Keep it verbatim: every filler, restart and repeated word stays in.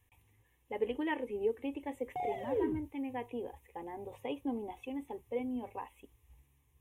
La película recibió críticas extremadamente negativas, ganando seis nominaciones al Premio Razzie.